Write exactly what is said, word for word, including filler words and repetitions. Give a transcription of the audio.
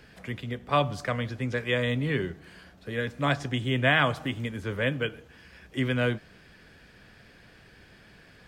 drinking at pubs, coming to things like the A N U. So, you know, it's nice to be here now speaking at this event, but even though